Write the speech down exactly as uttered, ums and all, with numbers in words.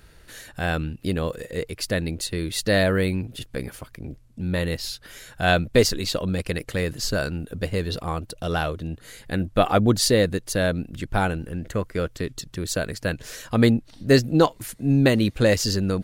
Um, you know, extending to staring, just being a fucking menace. Um, basically, sort of making it clear that certain behaviours aren't allowed. And, and but I would say that um, Japan and, and Tokyo, to, to to a certain extent, I mean, there's not many places in the